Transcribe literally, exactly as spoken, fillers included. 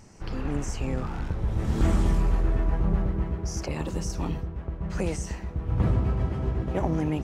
Means you stay out of this one. Please. You only make